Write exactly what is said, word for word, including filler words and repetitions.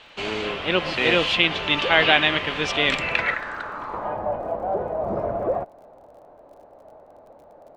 It'll sí. it'll change the entire dynamic of this game.